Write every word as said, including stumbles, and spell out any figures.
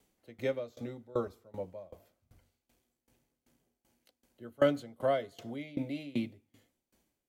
to give us new birth from above. Dear friends in Christ, we need